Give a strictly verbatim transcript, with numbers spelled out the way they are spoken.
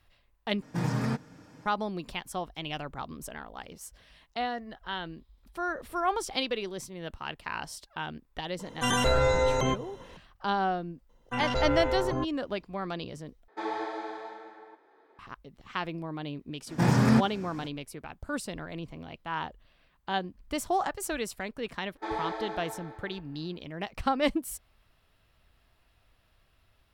a problem, we can't solve any other problems in our lives. And um, for for almost anybody listening to the podcast, um, that isn't necessarily true. Um, and, and that doesn't mean that like more money isn't ha- having more money makes you wanting more money makes you a bad person or anything like that. Um, this whole episode is frankly kind of prompted by some pretty mean internet comments.